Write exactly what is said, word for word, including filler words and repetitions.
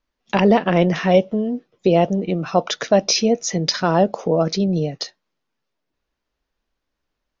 Alle Einheiten werden im Hauptquartier zentral koordiniert.